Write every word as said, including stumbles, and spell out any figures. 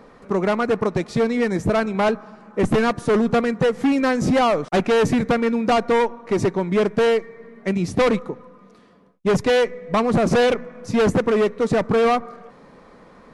Programas de protección y bienestar animal estén absolutamente financiados. Hay que decir también un dato que se convierte en histórico, y es que vamos a hacer, si este proyecto se aprueba,